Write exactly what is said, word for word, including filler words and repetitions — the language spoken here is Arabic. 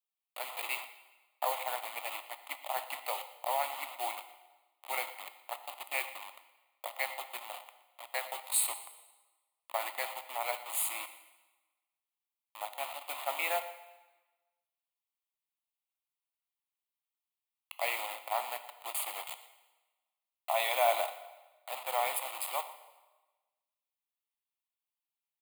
فانت ايه اول حاجه هتعملها ايه؟ هتجيب هتجيب دواء او هنجيب بوله بوله كبيره هتحط فيها الدقيق، بعد كده نحط الملح، بعد كده نحط السكر، بعد كده نحط معلقه الزيت، بعد كده نحط الخميره. ايوه انت عندك بص يا باشا، ايوه لا لا انت لو عايزها بالظبط